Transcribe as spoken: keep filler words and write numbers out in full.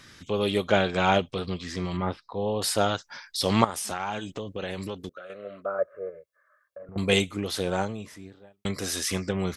Puedo yo cargar pues muchísimas más cosas, son más altos, por ejemplo, tú caes en un bache en un vehículo sedán y sí realmente se siente muy